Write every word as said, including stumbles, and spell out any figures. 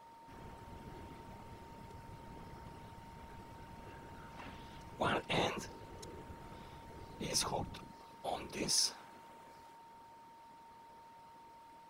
One end is hooked on this